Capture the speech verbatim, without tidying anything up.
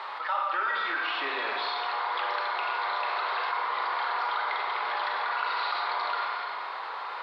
Look how dirty your shit is.